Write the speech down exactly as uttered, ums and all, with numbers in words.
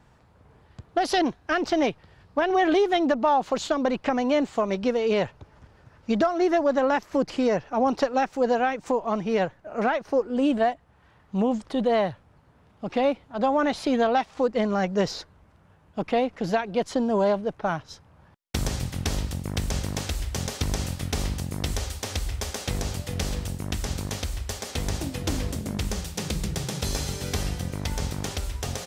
Listen, Anthony, when we're leaving the ball for somebody coming in for me, give it here. You don't leave it with the left foot here. I want it left with the right foot on here. Right foot, leave it, move to there. Okay? I don't want to see the left foot in like this. Okay? Because that gets in the way of the pass.